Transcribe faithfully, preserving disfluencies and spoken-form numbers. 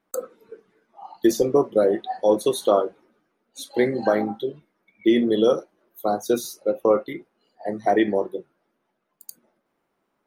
"December Bride" also starred Spring Byington, Dean Miller, Frances Rafferty, and Harry Morgan.